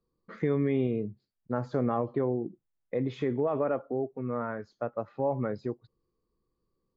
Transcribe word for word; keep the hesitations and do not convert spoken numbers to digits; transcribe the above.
Filme nacional que eu ele chegou agora há pouco nas plataformas e eu